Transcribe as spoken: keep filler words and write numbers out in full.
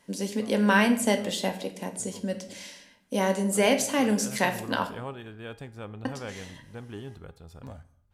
sich mit ihrem Mindset beschäftigt hat, sich mit ja, den Selbstheilungskräften auch. Jag, har det, jag tänkte så här, men det här vägen, den blir ju inte bättre än så här. Nej.